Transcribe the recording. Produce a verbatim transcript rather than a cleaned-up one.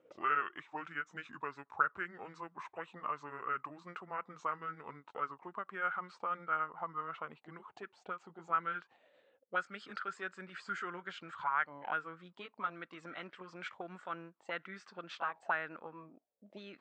Äh, ich wollte jetzt nicht über so Prepping und so besprechen, also äh, Dosentomaten sammeln und also Klopapier hamstern, da haben wir wahrscheinlich genug Tipps dazu gesammelt. Was mich interessiert, sind die psychologischen Fragen. Also wie geht man mit diesem endlosen Strom von sehr düsteren Schlagzeilen um? Wie